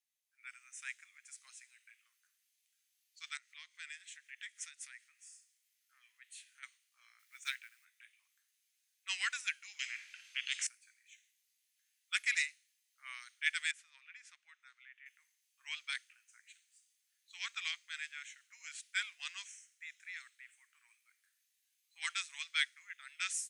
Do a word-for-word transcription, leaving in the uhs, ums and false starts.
and there is a cycle which is causing a deadlock. So the block manager should detect such cycles uh, which have uh, resulted in a deadlock. Now what does it do when it detects such an issue? Luckily, uh, databases already support the ability to roll back transactions. So what the log manager should do is tell one of T three or T four to roll back. So what does rollback do? It undoes